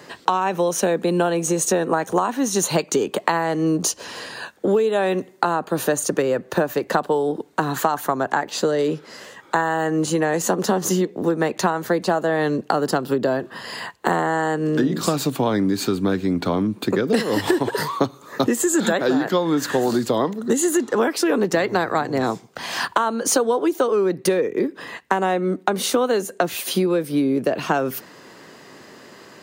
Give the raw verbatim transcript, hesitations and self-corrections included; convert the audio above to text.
I've also been non-existent. Like, life is just hectic, and we don't uh, profess to be a perfect couple, uh, far from it, actually. And, you know, sometimes you, we make time for each other and other times we don't. And are you classifying this as making time together? Or? This is a date night. Are you calling this quality time? This is a, we're actually on a date night right now. Um, so what we thought we would do, and I'm I'm sure there's a few of you that have